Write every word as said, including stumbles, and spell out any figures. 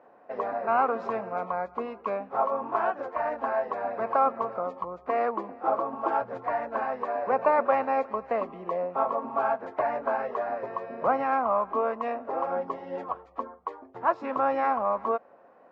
Narushi mwana kike Weta kuko kutewu Weta bwene kute bile Bonya hogonye Hashimonya hogonye